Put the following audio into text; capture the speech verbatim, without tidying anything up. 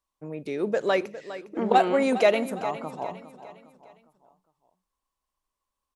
we do, but like, but like mm-hmm. what were you what getting were you from getting, alcohol? Getting, getting, getting,